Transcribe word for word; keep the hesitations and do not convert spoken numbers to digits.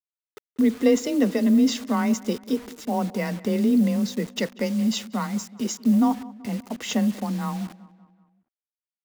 Replacing the Vietnamese rice they eat for their daily meals with Japanese rice is not an option for now.